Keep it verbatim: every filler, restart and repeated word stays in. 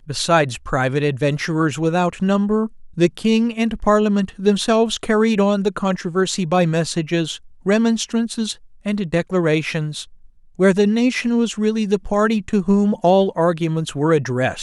Besides private adventurers without number, the king and Parliament themselves carried on the controversy by messages, remonstrances, and declarations, where the nation was really the party to whom all arguments were addressed.